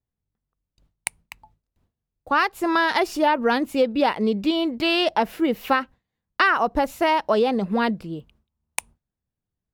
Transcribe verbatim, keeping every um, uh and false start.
Kwatima ahyia brantie bi a ne din de Afrifa a opese oye ne ho ade.